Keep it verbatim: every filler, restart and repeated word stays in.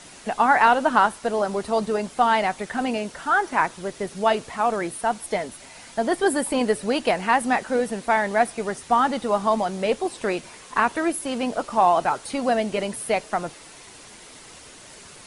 are out of the hospital and we're told doing fine after coming in contact with this white powdery substance. Now, this was the scene this weekend. Hazmat crews and fire and rescue responded to a home on Maple Street after receiving a call about two women getting sick from a